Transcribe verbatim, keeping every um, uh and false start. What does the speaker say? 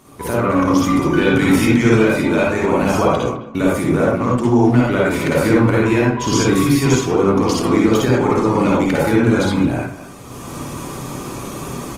La constituye el principio de la ciudad de Guanajuato. La ciudad no tuvo una planificación previa, sus edificios fueron construidos de acuerdo con la ubicación de las minas.